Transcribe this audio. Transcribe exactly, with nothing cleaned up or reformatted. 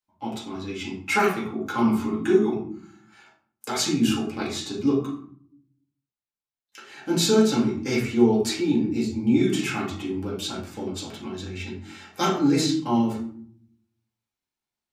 optimization traffic will come through Google, that's a useful place to look. And certainly, if your team is new to trying to do website performance optimization, that list of